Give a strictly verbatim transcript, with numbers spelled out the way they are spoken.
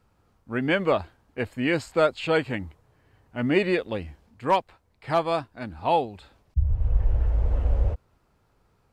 Remember, if the earth starts shaking, immediately drop, cover and hold.